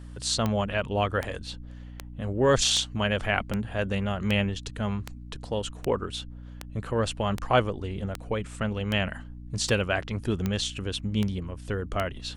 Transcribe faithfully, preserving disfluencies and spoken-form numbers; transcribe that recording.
but somewhat at loggerheads, and worse might have happened had they not managed to come to close quarters and correspond privately in a quite friendly manner, instead of acting through the mischievous medium of third parties.